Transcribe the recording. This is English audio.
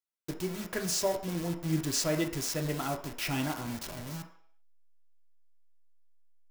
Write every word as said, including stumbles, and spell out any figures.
But did you consult me when you decided to send him out to China on its own?